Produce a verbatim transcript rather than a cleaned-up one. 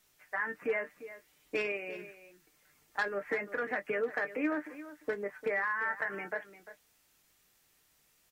estancias, eh, a los centros aquí educativos, pues les queda también